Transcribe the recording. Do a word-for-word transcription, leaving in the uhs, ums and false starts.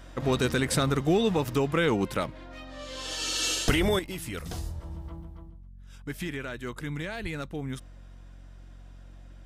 Работает Александр Голубов. Доброе утро. Прямой эфир. В эфире радио Крым Реалии. Напомню,